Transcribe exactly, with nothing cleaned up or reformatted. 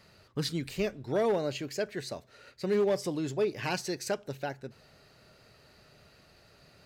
Listen, you can't grow unless you accept yourself. Somebody who wants to lose weight has to accept the fact that